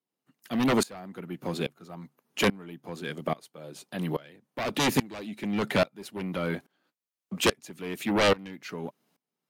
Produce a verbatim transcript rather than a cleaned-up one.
I mean, obviously, I'm going to be positive because I'm generally positive about Spurs anyway. But I do think like you can look at this window objectively. If you were a neutral,